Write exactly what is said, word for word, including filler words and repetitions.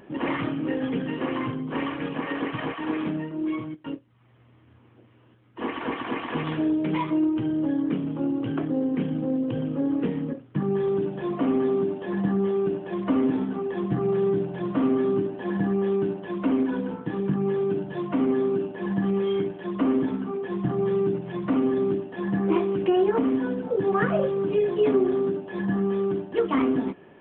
Why did you? You guys